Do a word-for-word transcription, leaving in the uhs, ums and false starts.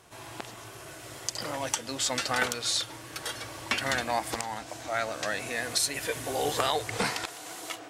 What I like to do sometimes is turn it off and on at the pilot right here and see if it blows out.